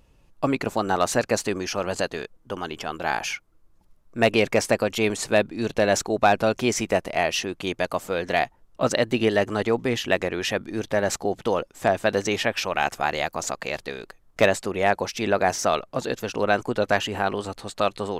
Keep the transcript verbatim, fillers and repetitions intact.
A mikrofonnál a szerkesztő műsorvezető Domanics András. Megérkeztek a James Webb űrteleszkóp által készített első képek a Földre. Az eddigi legnagyobb és legerősebb űrteleszkóptól felfedezések sorát várják a szakértők. Keresztúri Ákos csillagásszal, az Eötvös Loránd kutatási hálózathoz tartozó